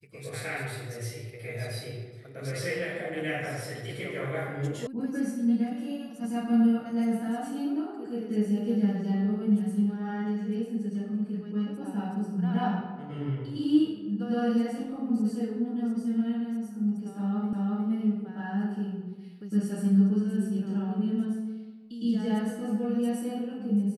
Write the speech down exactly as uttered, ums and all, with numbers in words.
Tipos sanos, si me decís que es así. Cuando haces las caminatas, ¿sentís que te ahogás mucho? Uy, pues mira que, o sea, cuando la estaba haciendo, que te decía que ya, ya lo venía haciendo varias veces, entonces ya como que el cuerpo estaba acostumbrado. Mm. Y lo dejé hacer como, no sé, una o dos semanas, como que estaba, estaba medio ocupada, que pues haciendo cosas así, el trabajo y demás. Y ya después volví a hacer lo que me,